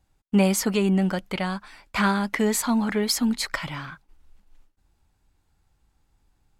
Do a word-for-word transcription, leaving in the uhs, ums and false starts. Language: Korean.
내 속에 있는 것들아 다 그 성호를 송축하라.